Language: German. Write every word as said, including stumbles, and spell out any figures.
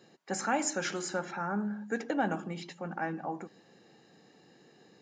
Das Reißverschlussverfahren wird immer noch nicht von allen Auto